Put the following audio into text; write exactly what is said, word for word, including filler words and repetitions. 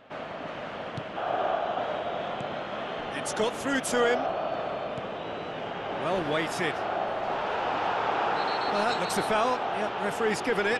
It's got through to him. Well weighted. Well, that looks a foul. Yep, referee's given it.